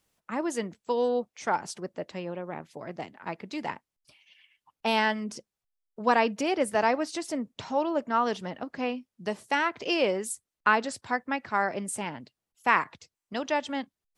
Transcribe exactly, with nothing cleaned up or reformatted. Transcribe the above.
I was in full trust with the Toyota RAV four that I could do that. And what I did is that I was just in total acknowledgement. Okay, the fact is I just parked my car in sand. Fact, no judgment,